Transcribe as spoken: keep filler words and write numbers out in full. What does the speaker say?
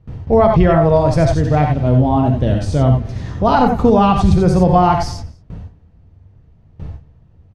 or up here on a little accessory bracket if I want it there. So a lot of cool options for this little box.